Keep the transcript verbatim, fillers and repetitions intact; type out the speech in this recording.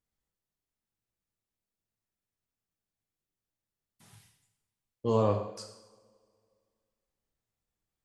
غلط.